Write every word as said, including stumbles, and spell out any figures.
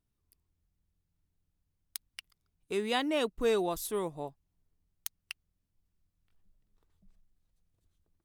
Ewia na epuee wɔ soro hɔ.